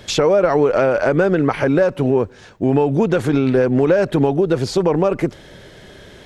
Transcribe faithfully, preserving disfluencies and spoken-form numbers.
شوارع امام المحلات وموجوده في المولات وموجوده في السوبر ماركت.